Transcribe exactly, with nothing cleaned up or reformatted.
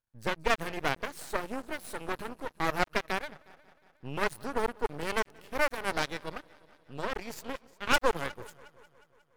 जग्गाधनीबाट सहयोग र संगठनको अभावका कारण मजदुरहरूको मेहनत खेर जान लागेकोमा म रिसले आगो भएको छु।